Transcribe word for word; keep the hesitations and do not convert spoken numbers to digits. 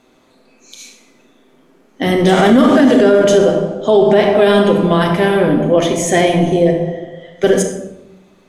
And uh, I'm not going to go into the whole background of Micah and what he's saying here, but it's